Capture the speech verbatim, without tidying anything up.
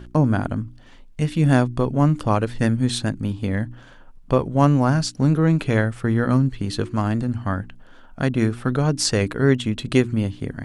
"Oh, madam, if you have but one thought of him who sent me here, but one last lingering care for your own peace of mind and heart, I do, for God's sake, urge you to give me a hearing."